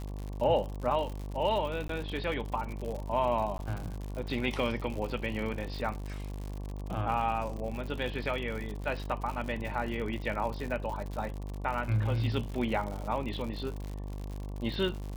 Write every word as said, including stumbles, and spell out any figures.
哦，然后哦，那那学校有搬过哦，嗯，经历跟跟我这边也有点像。啊、呃，我们这边学校也有在斯塔巴那边也还也有一间，然后现在都还在，当然科系是不一样了。然后你说你是你是